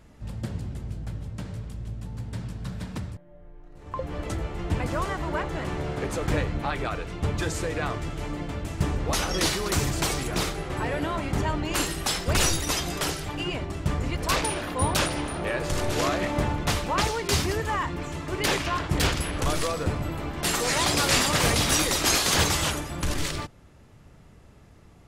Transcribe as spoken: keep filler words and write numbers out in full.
I don't have a weapon. It's okay, I got it. Just stay down. What are they doing in Sophia? I don't know, you tell me. Wait, Ian, did you talk on the phone? Yes, why? Why would you do that? Who did you talk to? My brother. Well, that's how I know they're here.